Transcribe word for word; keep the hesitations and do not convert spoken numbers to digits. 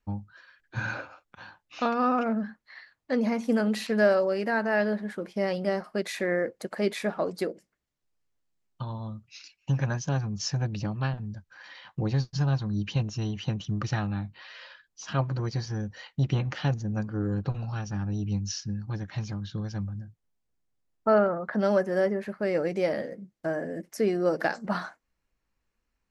哦。哦，那你还挺能吃的。我一大袋乐事薯片应该会吃，就可以吃好久。哦，你可能是那种吃的比较慢的，我就是那种一片接一片停不下来，差不多就是一边看着那个动画啥的，一边吃，或者看小说什么的。嗯，可能我觉得就是会有一点呃罪恶感吧。